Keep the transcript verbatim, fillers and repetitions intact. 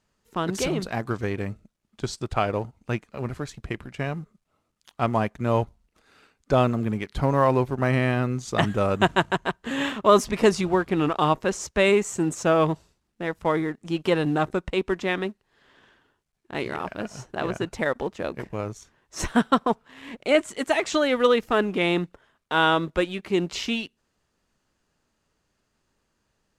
Fun it game. Sounds aggravating. Just the title. Like, when I first see Paper Jam, I'm like, no, done. I'm going to get toner all over my hands. I'm done. Well, it's because you work in an office space, and so, therefore, you're, you get enough of paper jamming at your yeah, office. That yeah. was a terrible joke. It was. So, it's it's actually a really fun game, um, but you can cheat